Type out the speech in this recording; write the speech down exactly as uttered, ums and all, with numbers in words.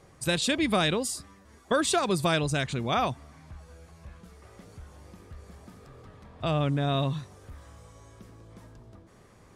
So that should be vitals. First shot was vitals, actually. Wow. Oh, no.